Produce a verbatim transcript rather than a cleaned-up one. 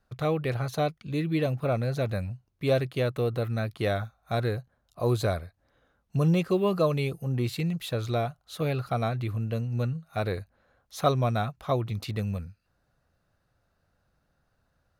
मख'जाथाव देरहासाद लिरबिदांफोरानो जादों प्यार किया तो डरना क्या आरो औजार, मोन्नैखौबो गावनि उन्दैसिन फिसाज्ला सहेल खानआ दिहुनदों मोन आरो सलमाना फाव दिन्थिदों मोन।